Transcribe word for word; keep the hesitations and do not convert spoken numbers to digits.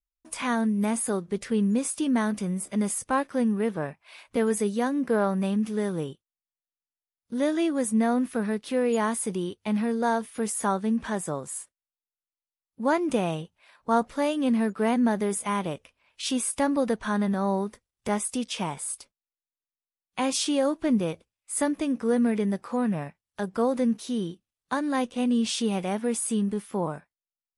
town nestled between misty mountains and a sparkling river, there was a young girl named Lily. Lily was known for her curiosity and her love for solving puzzles. One day, while playing in her grandmother's attic, she stumbled upon an old, dusty chest. As she opened it, something glimmered in the corner, a golden key, unlike any she had ever seen before.